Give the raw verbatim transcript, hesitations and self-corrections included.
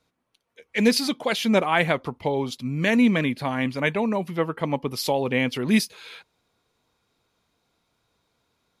and this is a question that I have proposed many, many times, and I don't know if we've ever come up with a solid answer, at least